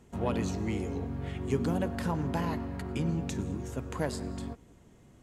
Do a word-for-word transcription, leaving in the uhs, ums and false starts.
what is real, you're gonna come back into the present.